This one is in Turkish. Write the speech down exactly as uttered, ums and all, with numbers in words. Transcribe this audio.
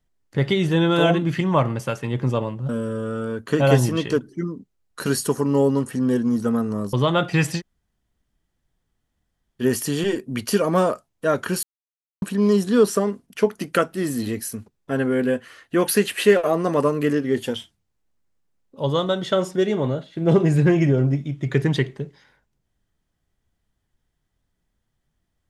Peki izlememe önerdiğin bir Son film var mı mesela senin yakın zamanda? e, ke- Herhangi bir şey. kesinlikle tüm Christopher Nolan'ın filmlerini izlemen O lazım. zaman ben Prestige Prestiji bitir ama ya Christopher filmini izliyorsan çok dikkatli izleyeceksin. Hani böyle yoksa hiçbir şey anlamadan gelir geçer. o zaman ben bir şans vereyim ona. Şimdi onu izlemeye gidiyorum. Dik- dikkatimi çekti.